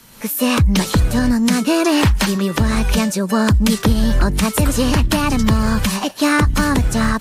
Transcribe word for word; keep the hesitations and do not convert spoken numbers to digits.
癖の人の流れ君は感情を右を立ちるし誰も笑顔のジョブ